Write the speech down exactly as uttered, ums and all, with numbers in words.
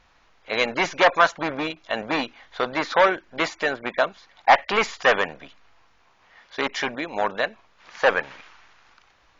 Again this gap must be B and B, so this whole distance becomes at least seven B. So it should be more than seven B.